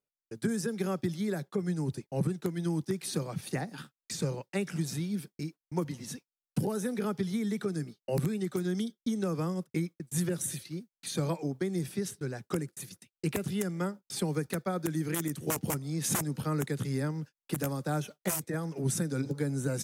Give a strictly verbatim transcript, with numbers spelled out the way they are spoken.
Le deuxième grand pilier, la communauté. On veut une communauté qui sera fière, qui sera inclusive et mobilisée. Troisième grand pilier, l'économie. On veut une économie innovante et diversifiée qui sera au bénéfice de la collectivité. Et quatrièmement, si on veut être capable de livrer les trois premiers, ça nous prend le quatrième qui est davantage interne au sein de l'organisation.